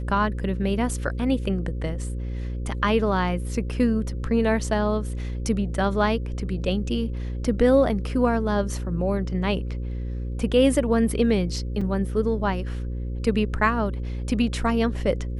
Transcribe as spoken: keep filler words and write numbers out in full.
God could have made us for anything but this. To idolize, to coo, to preen ourselves, to be dove-like, to be dainty, to bill and coo our loves from morn to night, to gaze at one's image in one's little wife, to be proud, to be triumphant,